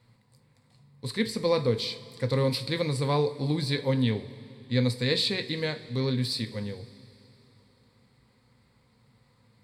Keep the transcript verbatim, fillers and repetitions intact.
У Скрипса была дочь, которую он шутливо называл Лузи О'Нил. Ее настоящее имя было Люси О'Нил.